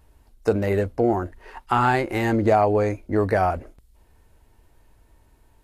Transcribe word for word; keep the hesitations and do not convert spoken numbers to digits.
the native born. I am Yahweh your God.